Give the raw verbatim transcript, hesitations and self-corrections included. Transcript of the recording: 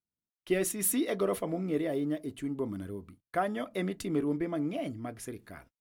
K I C C e gorofa mong'ere ahinya e chuny boma Nairobi. Kanyo emitime rombe mang'eny mag sirkal.